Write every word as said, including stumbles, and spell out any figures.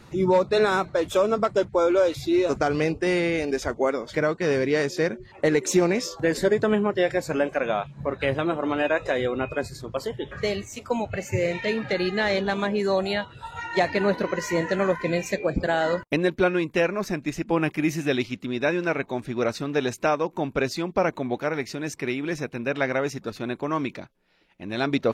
Y voten las personas para que el pueblo decida. Totalmente en desacuerdo. Creo que debería de ser elecciones. Del sí ahorita mismo tiene que ser la encargada, porque es la mejor manera que haya una transición pacífica. Del sí como presidenta interina es la más idónea, ya que nuestro presidente nos los tiene secuestrados. En el plano interno se anticipa una crisis de legitimidad y una reconfiguración del Estado con presión para convocar elecciones creíbles y atender la grave situación económica. En el ámbito